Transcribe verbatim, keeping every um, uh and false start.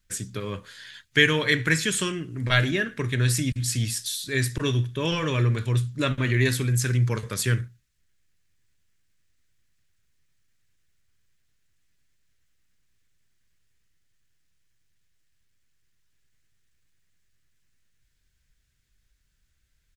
y todo. Pero en precios son, varían, porque no sé si, si es productor o a lo mejor la mayoría suelen ser de importación.